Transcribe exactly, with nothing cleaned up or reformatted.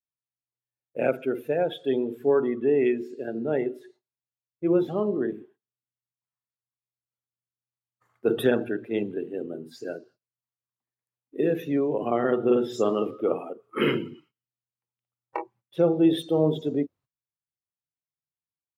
After fasting forty days and nights, he was hungry. The tempter came to him and said, "If you are the Son of God, tell these stones to be..."